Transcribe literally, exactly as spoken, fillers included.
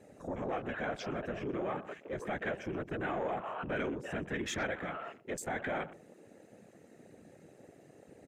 خۆیڵاتە کارچوونەتە ژوورەوە ئێستا کارچوونەتە ناوەوە بەرەو سەنتەری شارەکە ئێستاکە